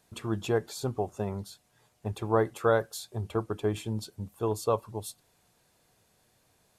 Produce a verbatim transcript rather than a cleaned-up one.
to reject simple things, and to write tracts, interpretations, and philosophical studies.